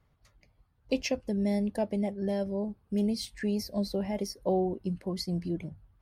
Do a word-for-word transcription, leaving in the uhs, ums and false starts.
Each of the main cabinet-level ministries also had its own imposing building.